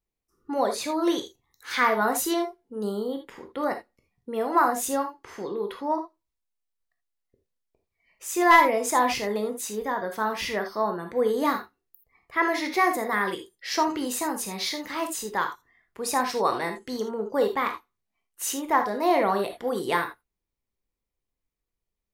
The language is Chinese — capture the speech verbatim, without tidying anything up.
莫丘利、海王星尼普顿、冥王星普鲁托。希腊人向神灵祈祷的方式和我们不一样，他们是站在那里，双臂向前伸开祈祷，不像是我们闭目跪拜。祈祷的内容也不一样。